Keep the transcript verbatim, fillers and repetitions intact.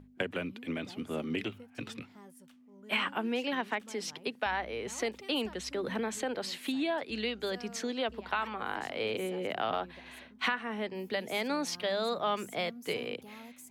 Heriblandt en mand, som hedder Mikkel Hansen. Ja, og Mikkel har faktisk ikke bare øh, sendt én besked. Han har sendt os fire i løbet af de tidligere programmer, øh, og her har han blandt andet skrevet om, at øh,